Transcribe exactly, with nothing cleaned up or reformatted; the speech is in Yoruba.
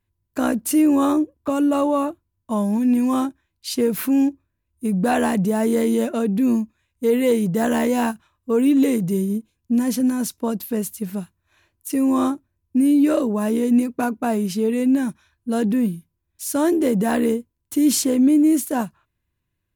kan tí wọ́n ń kọ́ lọ́wọ́ ọ̀hún ni wọ́n ṣe fún ìgbaradì ayẹyẹ ọdún eré ìdárayá orílẹ̀-èdè yìí National Sports Festival tí wọ́n ní yóò wáyé ní pápá ìṣeré náà lọ́dún yìí. Sunday Dare tí í ṣe mínísítà